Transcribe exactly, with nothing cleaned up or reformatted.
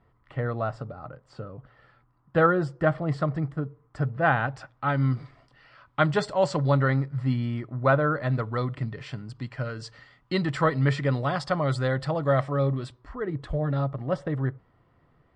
care less about it. So there is definitely something to, to that. I'm I'm just also wondering the weather and the road conditions, because in Detroit and Michigan, last time I was there, Telegraph Road was pretty torn up. Unless they've re-